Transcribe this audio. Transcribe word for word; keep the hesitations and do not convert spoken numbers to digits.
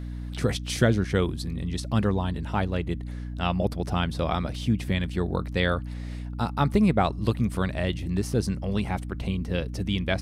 tre- treasure shows and, and just underlined and highlighted uh, multiple times. So I'm a huge fan of your work there. Uh, I'm thinking about looking for an edge, and this doesn't only have to pertain to, to the investment